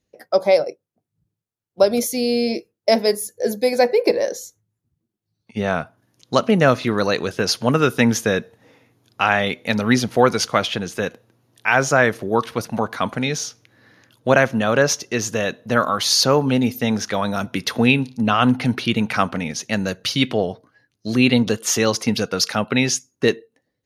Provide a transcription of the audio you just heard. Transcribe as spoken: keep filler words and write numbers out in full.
okay, like, let me see if it's as big as I think it is. Yeah. Let me know if you relate with this. One of the things that I, and the reason for this question is that as I've worked with more companies, what I've noticed is that there are so many things going on between non-competing companies and the people leading the sales teams at those companies that